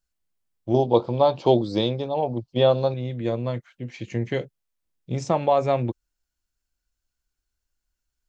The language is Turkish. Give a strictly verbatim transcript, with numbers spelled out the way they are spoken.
Bu bakımdan çok zengin ama bu bir yandan iyi bir yandan kötü bir şey. Çünkü insan bazen